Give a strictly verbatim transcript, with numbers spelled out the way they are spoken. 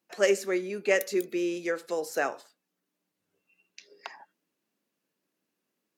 place where you get to be your full self?